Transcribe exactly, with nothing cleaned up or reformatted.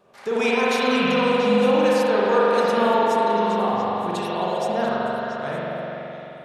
that we actually don't notice their work until something goes wrong, which is almost never, right?